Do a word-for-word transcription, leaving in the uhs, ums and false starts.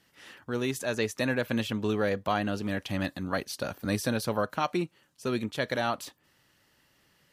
Released as a standard definition Blu-ray by Nozomi Entertainment and Right Stuff. And they sent us over a copy so we can check it out.